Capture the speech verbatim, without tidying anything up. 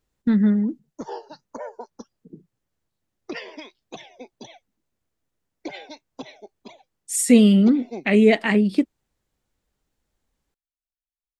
Uhum. Sim, aí, aí que